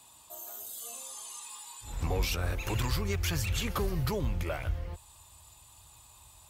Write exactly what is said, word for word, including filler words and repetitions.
Może podróżuje przez dziką dżunglę?